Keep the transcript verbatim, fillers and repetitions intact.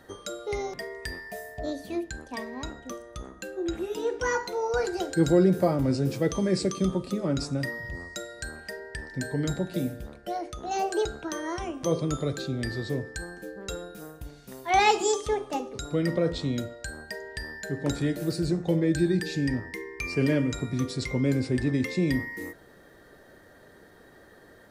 Eu vou limpar, mas a gente vai comer isso aqui um pouquinho antes, né? Tem que comer um pouquinho. Eu quero limpar. Volta no pratinho aí, Zuzu. Olha isso, Tadu. Põe no pratinho. Eu confiei que vocês iam comer direitinho. Você lembra que eu pedi pra vocês comerem isso aí direitinho?